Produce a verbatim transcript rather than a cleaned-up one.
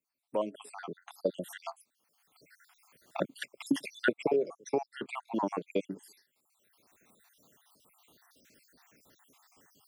Banka çoğu çoğu kötü kullanmak